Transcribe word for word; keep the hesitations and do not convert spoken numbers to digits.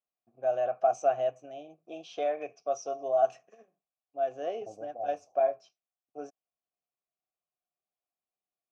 A galera passa reto, nem enxerga que tu passou do lado. Mas é É isso, né, verdade. faz parte.